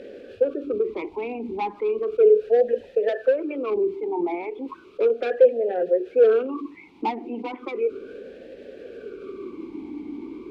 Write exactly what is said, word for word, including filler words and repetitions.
Esses subsequentes atendem aquele público que já terminou o ensino médio ou está terminando esse ano, mas e gostaria de